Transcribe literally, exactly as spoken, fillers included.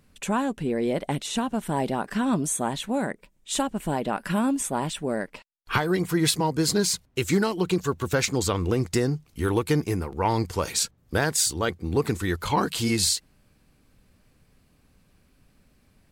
Trial period at shopify.com slash work. Shopify.com slash work. Hiring for your small business? If you're not looking for professionals on LinkedIn, you're looking in the wrong place. That's like looking for your car keys